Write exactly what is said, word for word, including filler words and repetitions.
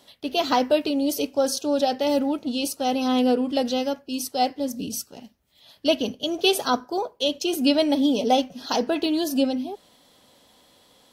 ठीक है। Hypotenuse equals to हो जाता है रूट, ये स्क्वायर यहाँ आएगा, रूट लग जाएगा P square plus B square. लेकिन इन केस आपको एक चीज गिवन नहीं है, लाइक हाइपरटेन्यूस गिवन है,